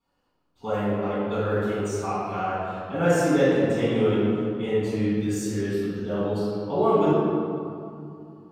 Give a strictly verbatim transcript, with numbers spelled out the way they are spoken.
playing like the Hurricanes' top guy, and I see that continuing into this series with the Devils, along with